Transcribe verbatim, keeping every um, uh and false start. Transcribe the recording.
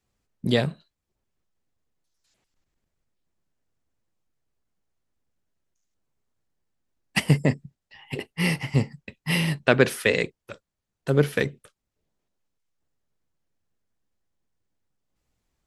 Ya. Está perfecto. Está perfecto.